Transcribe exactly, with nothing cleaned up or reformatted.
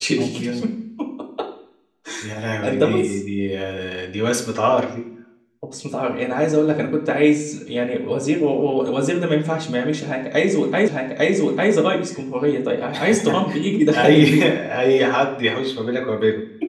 يا لهوي، انت دي بص، دي دي وثبة عار دي. بص متعرف يعني، عايز اقول لك انا كنت عايز يعني وزير، ووزير ده ما ينفعش ما يعملش حاجه، عايز عايز حاجه، عايز عايز رئيس جمهوريه، طيب عايز ترامب يجي يدخل اي البيت. اي حد يحوش ما بينك وما بينه.